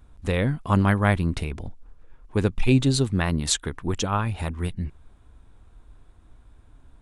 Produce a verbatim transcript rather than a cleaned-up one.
There, on my writing table, were the pages of manuscript which I had written.